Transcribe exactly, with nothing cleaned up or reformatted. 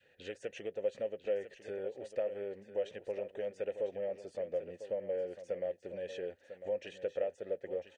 że chce przygotować nowy projekt ustawy właśnie porządkujący, reformujący sądownictwo. My chcemy aktywnie się włączyć w te prace, dlatego